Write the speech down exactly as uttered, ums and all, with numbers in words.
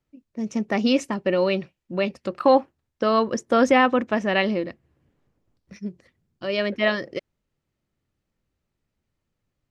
Tan chantajista, pero bueno, bueno, tocó. Todo, todo se da por pasar álgebra. Obviamente era,